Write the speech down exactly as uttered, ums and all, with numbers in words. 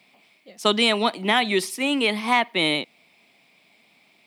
Yeah. So then one, now you're seeing it happen